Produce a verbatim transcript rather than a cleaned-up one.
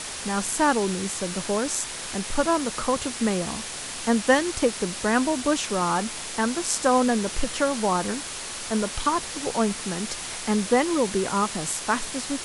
"Now saddle me," said the horse, "and put on the coat of mail, and then take the bramble bush rod, and the stone, and the pitcher of water, and the pot of ointment, and then we'll be off as fast as we